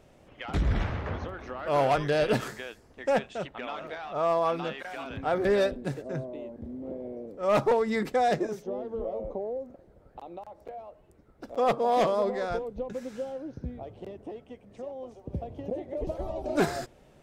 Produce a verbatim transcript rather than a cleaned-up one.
Got it. Is there a driver? Oh, I'm dead. You're good. You're good. Just keep going. I'm oh, I'm, no, got it. I'm hit. Oh, oh, you guys. Driver out cold. I'm knocked out. Oh, oh, oh God. Go jump in the driver's seat. I can't take your controls. I can't take your controls.